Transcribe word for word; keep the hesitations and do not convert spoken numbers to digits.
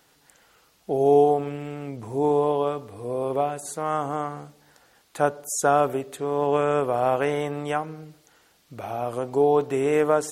Om Bhurabhuva Swaha Tatsavitur Varenyam Bhargo Devas